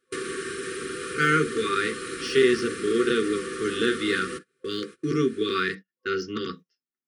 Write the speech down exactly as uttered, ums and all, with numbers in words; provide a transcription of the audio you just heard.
Paraguay shares a border with Bolivia, while Uruguay does not.